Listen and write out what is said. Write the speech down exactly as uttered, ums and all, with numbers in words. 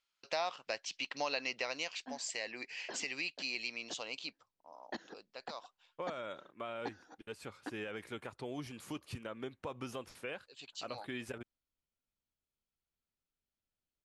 Tard, bah, typiquement l'année dernière, je pense que c'est à lui, c'est lui qui élimine son équipe. On doit être d'accord. Ouais, bah oui, bien sûr. C'est avec le carton rouge, une faute qu'il n'a même pas besoin de faire, alors Effectivement. qu'ils avaient